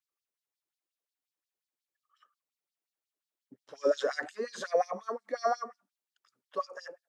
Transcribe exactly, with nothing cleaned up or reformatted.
Pues aquí Salamanca, to-